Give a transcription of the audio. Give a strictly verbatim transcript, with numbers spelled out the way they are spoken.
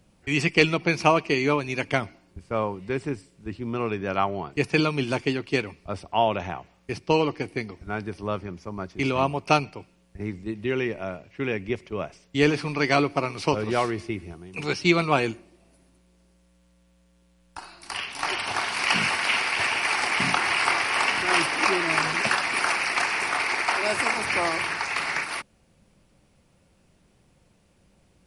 Y dice que él no pensaba que iba a venir acá. So this is the humility that I want. Y esta es la humildad que yo quiero. Us all to have. Es todo lo que tengo. And I just love him so much. Y lo amo tanto. He's dearly, uh, truly a gift to us. Y él es un regalo para nosotros. So y'all receive him. Amen. Recíbanlo a él. Gracias, pastor.